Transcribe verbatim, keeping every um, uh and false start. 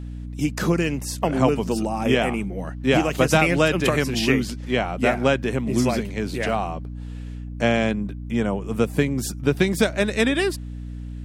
he couldn't um, help live the lie yeah. anymore. Yeah, he, like, but that led to him losing. Yeah, that yeah. led to him He's losing like, his yeah. job. And you know the things, the things that, and, and it is.